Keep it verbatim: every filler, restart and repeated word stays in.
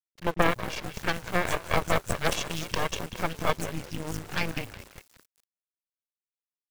slowakischen Panzer als Ersatz rasch in die deutschen Panzerdivisionen eingegriffen.